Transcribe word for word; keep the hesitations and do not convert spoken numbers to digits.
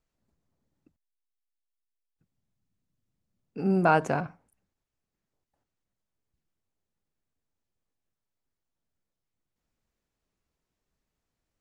음, 맞아.